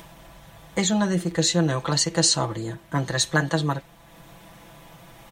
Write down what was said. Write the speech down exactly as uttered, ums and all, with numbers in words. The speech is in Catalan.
És una edificació neoclàssica sòbria, amb tres plantes marcades.